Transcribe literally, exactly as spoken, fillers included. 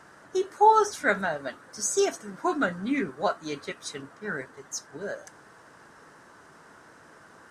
He paused for a moment to see if the woman knew what the Egyptian pyramids were.